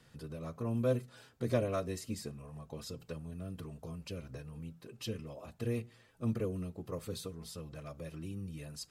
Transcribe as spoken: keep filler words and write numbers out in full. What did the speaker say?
de la Kronberg, pe care l-a deschis în urmă cu o săptămână într-un concert denumit Cello a trei, împreună cu profesorul său de la Berlin, Jens